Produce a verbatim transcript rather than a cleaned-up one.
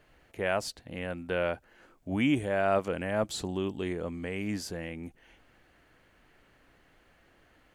cast, and uh, we have an absolutely amazing